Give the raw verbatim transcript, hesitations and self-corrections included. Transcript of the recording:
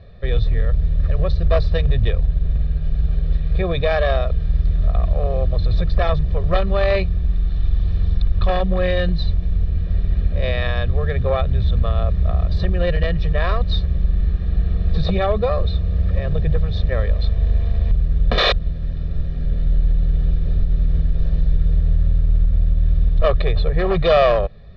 Areas here, and what's the best thing to do? Here we got a uh, almost a six thousand foot runway, calm winds, and we're going to go out and do some uh, uh, simulated engine outs to see how it goes and look at different scenarios. Okay, so here we go.